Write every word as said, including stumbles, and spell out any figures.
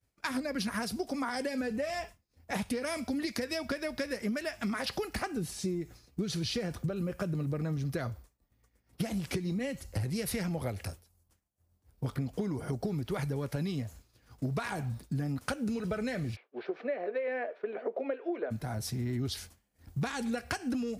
احنا باش نحاسبوكم على مدى احترامكم لي كذا وكذا وكذا. اما لا مع شكون تحدث السي يوسف الشاهد قبل ما يقدم البرنامج نتاعو؟ يعني الكلمات هذه فيها مغالطات. وقت نقولوا حكومه وحده وطنيه وبعد لا نقدموا البرنامج وشفناه هذايا في الحكومه الاولى نتاع سي يوسف، بعد لا قدموا